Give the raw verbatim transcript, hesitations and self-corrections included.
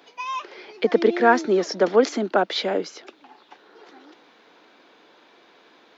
Это прекрасно, я с удовольствием пообщаюсь.